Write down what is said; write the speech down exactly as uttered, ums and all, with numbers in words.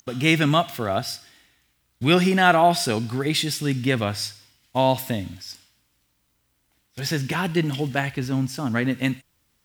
but gave him up for us, will he not also graciously give us all things? So it says God didn't hold back his own son, right? And, and